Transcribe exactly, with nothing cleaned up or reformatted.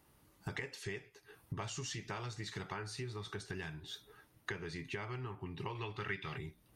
Aquest fet va suscitar les discrepàncies dels castellans, que desitjaven el control del territori.